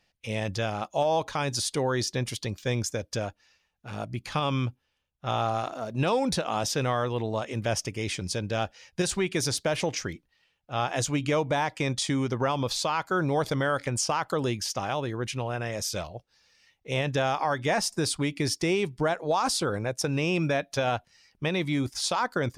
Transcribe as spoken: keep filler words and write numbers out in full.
and uh, all kinds of stories and interesting things that uh, uh, become uh, known to us in our little uh, investigations. And uh, this week is a special treat. Uh, as we go back into the realm of soccer, North American Soccer League style, the original N A S L. And uh, our guest this week is Dave Brett Wasser, and that's a name that uh, many of you soccer enthusiasts